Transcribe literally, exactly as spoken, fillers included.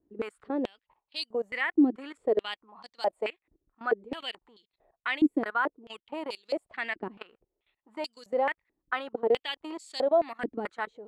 railway स्थानक हे गुजरातमधील सर्वात महत्त्वाचे, मध्यवर्ती आणि सर्वात मोठे रेल्वे स्थानक आहे, जे गुजरात आणि भारतातील सर्व महत्त्वाच्या शहरांना